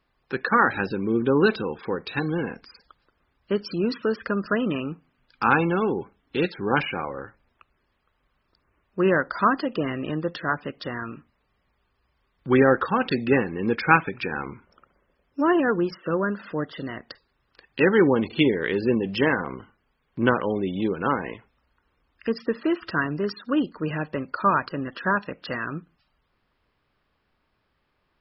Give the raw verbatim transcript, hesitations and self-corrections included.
The car hasn't moved a little for ten minutes. It's useless complaining. I know. It's rush hour. We are caught again in the traffic jam. We are caught again in the traffic jam. Why are we so unfortunate? Everyone here is in the jam, not only you and I. It's the fifth time this week we have been caught in the traffic jam.